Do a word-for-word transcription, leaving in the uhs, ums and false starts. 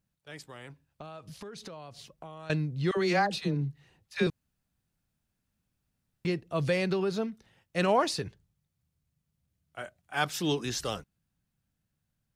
Thanks, Brian. Uh, first off, on your reaction to it of vandalism and arson. I absolutely stunned.